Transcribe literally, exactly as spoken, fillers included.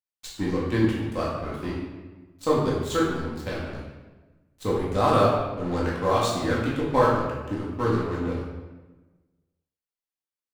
We looked into and thought, Ruthie, something certainly was happening. So we got up and went across the empty compartment to the further window.